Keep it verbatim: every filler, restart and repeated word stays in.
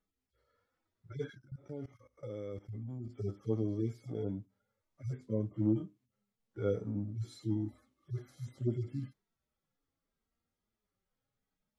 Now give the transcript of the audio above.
Welcher Erdteil äh, verbindet seit zweitausendsechzehn einen Eisbahntunnel, der in bis zu sechzig Meter tief